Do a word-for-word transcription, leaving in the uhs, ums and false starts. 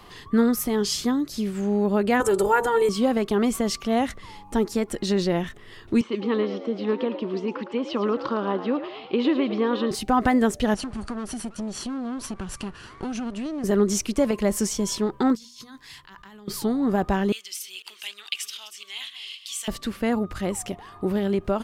Non, c'est un chien qui vous regarde droit dans les yeux avec un message clair. T'inquiète, je gère. Oui, c'est bien la J T du local que vous écoutez sur l'autre radio. Et je vais bien, je ne suis pas en panne d'inspiration pour commencer cette émission. Non, c'est parce qu'aujourd'hui, nous allons discuter avec l'association Handi-Chien à Alençon. On va parler de ces compagnons extraordinaires qui savent tout faire ou presque. Ouvrir les portes,